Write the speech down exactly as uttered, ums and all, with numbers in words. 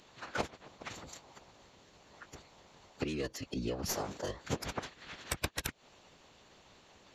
Привет, я Санта.